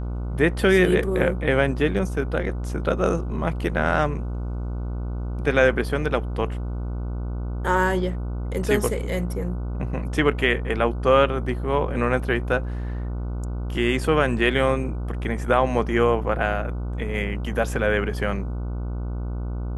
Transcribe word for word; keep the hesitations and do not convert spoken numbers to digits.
De hecho, Sí, eh, pues. eh, Evangelion se, tra- se trata más que nada de la depresión del autor. Ah, ya. Sí, por- Entonces, ya entiendo. ujú. Sí, porque el autor dijo en una entrevista que hizo Evangelion porque necesitaba un motivo para eh, quitarse la depresión.